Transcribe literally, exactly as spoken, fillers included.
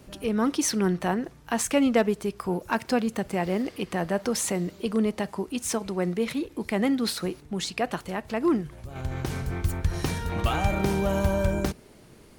Emankizun hontan, azken hilabeteko aktualitatearen eta datozen egunetako hitzorduen berri ukanen duzue musika tarteak lagun.